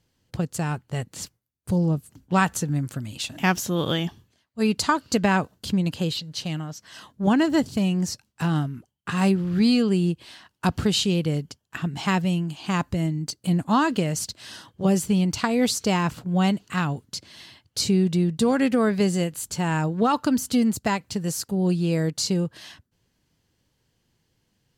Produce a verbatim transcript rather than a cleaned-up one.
puts out that's full of lots of information. Absolutely. Well, you talked about communication channels. One of the things um, I really appreciated um, having happened in August was the entire staff went out to do door-to-door visits to welcome students back to the school year, to